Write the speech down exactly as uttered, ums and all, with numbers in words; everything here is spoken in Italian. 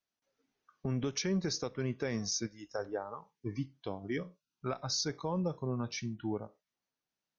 Un docente statunitense di italiano, Vittorio, la asseconda con una cintura.